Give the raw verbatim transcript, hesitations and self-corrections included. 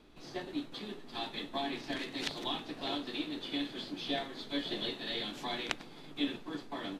seventy-two at the top end Friday, Saturday, thanks to lots of clouds and even a chance for some showers, especially late today on Friday into the first part of